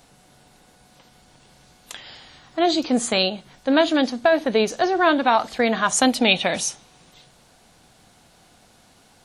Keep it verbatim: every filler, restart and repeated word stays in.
And as you can see, the measurement of both of these is around about three and a half centimetres.